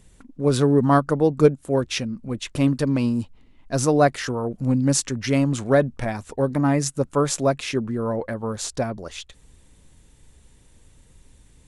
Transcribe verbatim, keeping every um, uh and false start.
was a remarkable good fortune which came to me as a lecturer when Mister James Redpath organized the first lecture bureau ever established.